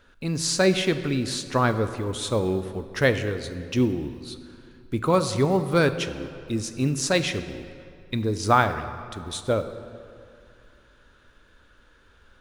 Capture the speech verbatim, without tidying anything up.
Insatiably striveth your soul for treasures and jewels, because your virtue is insatiable in desiring to bestow.